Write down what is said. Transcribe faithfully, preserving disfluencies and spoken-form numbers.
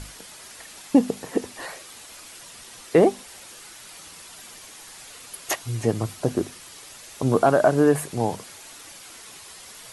え全然全く。もう、あれ、あれです。も